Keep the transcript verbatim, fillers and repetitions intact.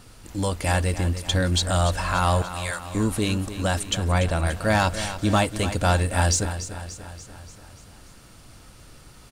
look at it in terms of how we are moving left to right on our graph, you might think about it as the